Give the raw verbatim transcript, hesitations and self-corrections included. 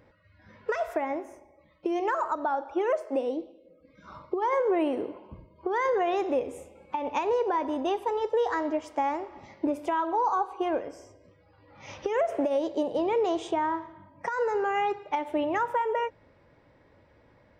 My friends, do you know about Heroes Day? Whoever you, whoever it is, and anybody definitely understand the struggle of heroes. Heroes Day in Indonesia commemorates every November